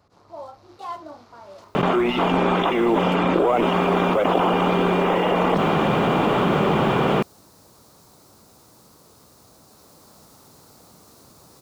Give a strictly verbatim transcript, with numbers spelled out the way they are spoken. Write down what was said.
โหที่แก้มลงไปอ่ะ three two one ไป